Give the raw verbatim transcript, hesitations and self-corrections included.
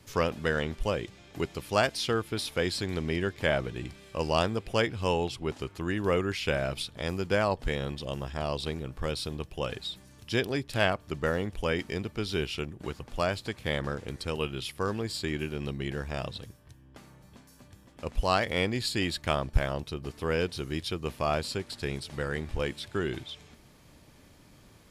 front bearing plate. With the flat surface facing the meter cavity, align the plate holes with the three rotor shafts and the dowel pins on the housing and press into place. Gently tap the bearing plate into position with a plastic hammer until it is firmly seated in the meter housing. Apply anti-seize compound to the threads of each of the five sixteenths bearing plate screws.